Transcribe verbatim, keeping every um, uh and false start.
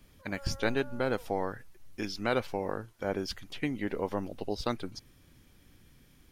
An extended metaphor is metaphor that is continued over multiple sentences.